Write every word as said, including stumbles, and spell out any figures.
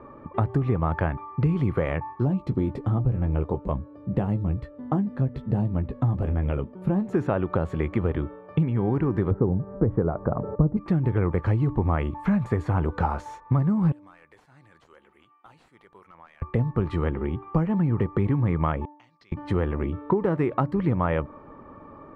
അതുല്യമാക്കാൻ daily wear light weight ആഭരണങ്ങൾക്കൊപ്പം diamond uncut diamond ആഭരണങ്ങളും Francis ആലുക്കാസിലേക്ക് വരൂ. ഇനി ഓരോ ദിവസവും സ്പെഷ്യലാക്കാം. പതിറ്റാണ്ടുകളുടെ കയ്യൊപ്പുമായി ഫ്രാൻസിസ് ആലുക്കാസ്. മനോഹരമായ ഡിസൈനർ ജ്വല്ലറി, ഐശ്വര്യപൂർണമായ ടെമ്പിൾ ജ്വല്ലറി, പഴമയുടെ പെരുമയുമായി ആന്റിക് ജ്വല്ലറി, കൂടാതെ അതുല്യമായ